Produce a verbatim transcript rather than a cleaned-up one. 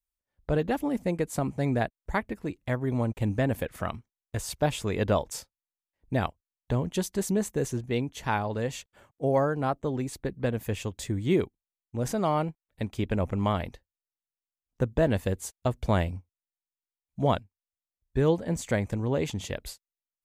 But I definitely think it's something that practically everyone can benefit from, especially adults. Now, don't just dismiss this as being childish or not the least bit beneficial to you. Listen on and keep an open mind. The benefits of playing. One, build and strengthen relationships.